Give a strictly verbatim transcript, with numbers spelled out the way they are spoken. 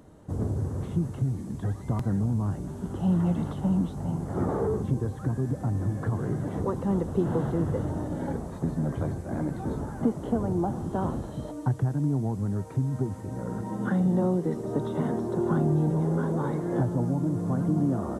She came to start a new life. She came here to change things. She discovered a new courage. What kind of people do this? This isn't a place for amateurs. This killing must stop. Academy Award winner Kim Basinger. I know this is a chance to find meaning in my life. As a woman fighting the odds.